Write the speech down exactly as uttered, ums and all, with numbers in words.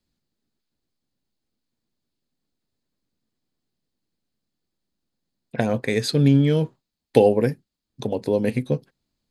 Ah, okey, es un niño pobre, como todo México.